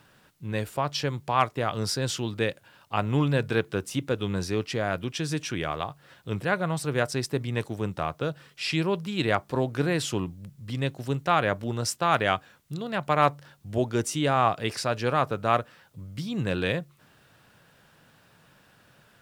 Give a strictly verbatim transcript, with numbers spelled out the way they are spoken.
ne facem partea în sensul de a nu-L nedreptăți pe Dumnezeu, ce aia aduce zeciuiala, întreaga noastră viață este binecuvântată și rodirea, progresul, binecuvântarea, bunăstarea, nu neapărat bogăția exagerată, dar binele